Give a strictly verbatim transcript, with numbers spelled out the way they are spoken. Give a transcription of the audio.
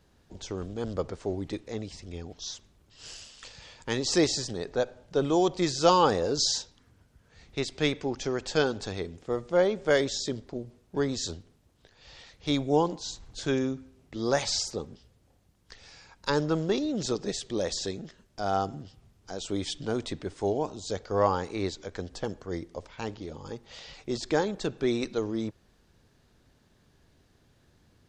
to remember before we do anything else. And it's this, isn't it? That the Lord desires his people to return to him for a very, very simple reason. He wants to bless them. And the means of this blessing, um, as we've noted before, Zechariah is a contemporary of Haggai, is going to be the re-